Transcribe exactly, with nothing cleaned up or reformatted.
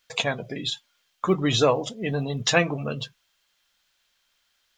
canopies could result in an entanglement.